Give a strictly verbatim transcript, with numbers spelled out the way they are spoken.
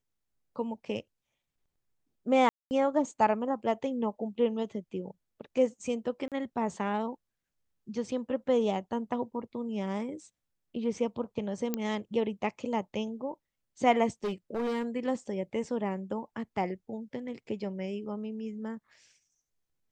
como que me da miedo gastarme la plata y no cumplir mi objetivo, porque siento que en el pasado yo siempre pedía tantas oportunidades y yo decía, ¿por qué no se me dan? Y ahorita que la tengo, o sea, la estoy cuidando y la estoy atesorando a tal punto en el que yo me digo a mí misma,